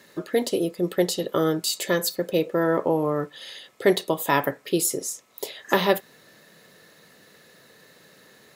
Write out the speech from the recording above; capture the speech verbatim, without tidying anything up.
Print it, you can print it onto transfer paper or printable fabric pieces. I have